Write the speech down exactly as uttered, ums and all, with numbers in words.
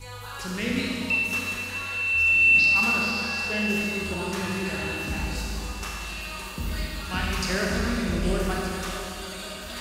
So maybe I'm going to spend this week on going to do that. Might be terrifying, and the Lord might